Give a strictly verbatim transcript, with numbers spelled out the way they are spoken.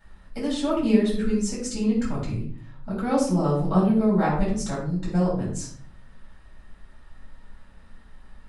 In the short years between sixteen and twenty, a girl's love will undergo rapid and startling developments.